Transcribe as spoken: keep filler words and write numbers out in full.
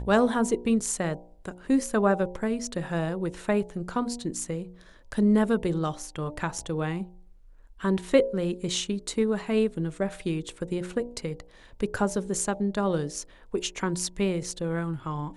Well has it been said that whosoever prays to her with faith and constancy can never be lost or cast away. And fitly is she too a haven of refuge for the afflicted because of the seven dollars which transpierced her own heart.